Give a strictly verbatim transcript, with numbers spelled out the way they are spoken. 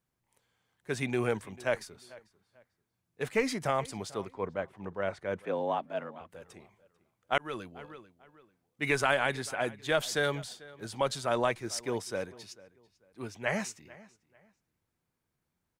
because he knew him from Texas. If Casey Thompson was still the quarterback from Nebraska, I'd feel a lot better about that team. I really would. Because I, I just, I, Jeff Sims, as much as I like his skill set, it just it was nasty.